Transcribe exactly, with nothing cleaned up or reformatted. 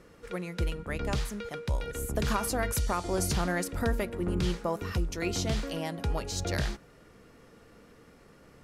when you're getting breakouts and pimples. The Cosrx Propolis Toner is perfect when you need both hydration and moisture.